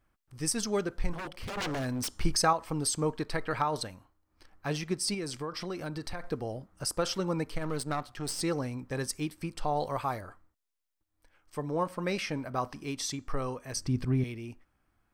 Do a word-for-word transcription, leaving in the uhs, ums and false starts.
This is where the pinhole camera lens peeks out from the smoke detector housing. As you can see, it's virtually undetectable, especially when the camera is mounted to a ceiling that is eight feet tall or higher. For more information about the H C Pro S D three eighty,